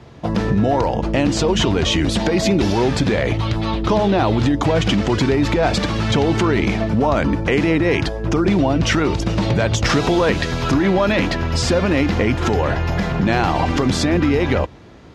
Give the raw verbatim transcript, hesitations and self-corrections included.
Moral and social issues facing the world today. Call now with your question for today's guest. Toll free, one eight eight eight, three one, truth. That's eight eight eight, three one eight, seven eight eight four. Now, from San Diego,